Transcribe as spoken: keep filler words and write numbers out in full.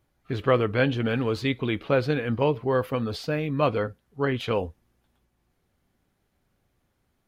His brother Benjamin was equally pleasant, and both were from the same mother, Rachel.